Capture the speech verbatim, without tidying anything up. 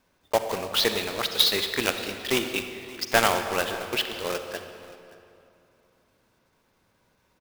pakkunuks selline vastasseis küllaltki intriigi, mis tänavu pole seda kuskilt oodata.